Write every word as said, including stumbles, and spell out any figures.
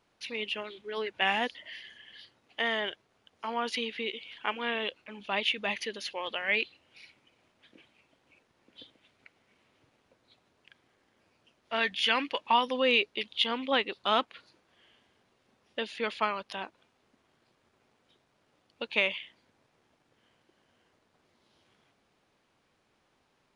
Rage on really bad, and I want to see if he, I'm gonna invite you back to this world, alright? Uh, jump all the way, jump like up, if you're fine with that. Okay.